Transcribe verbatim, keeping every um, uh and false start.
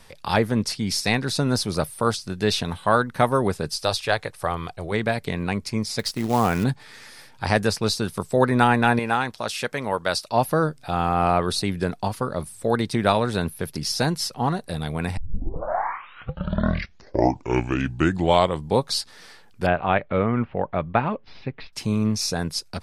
Ivan T. Sanderson. This was a first edition hardcover with its dust jacket from way back in nineteen sixty-one. I had this listed for forty-nine ninety-nine plus shipping or best offer. Uh, received an offer of forty-two dollars and fifty cents on it, and I went ahead. Part of a big lot of books that I own for about sixteen cents a